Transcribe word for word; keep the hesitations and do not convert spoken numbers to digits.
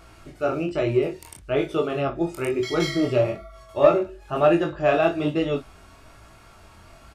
करनी चाहिए, राइट। सो मैंने आपको फ्रेंड रिक्वेस्ट भेजा है और हमारे जब ख्यालात मिलते जो